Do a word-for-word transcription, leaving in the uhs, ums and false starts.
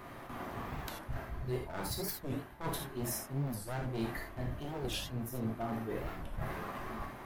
They also speak Portuguese in Mozambique and English in Zimbabwe.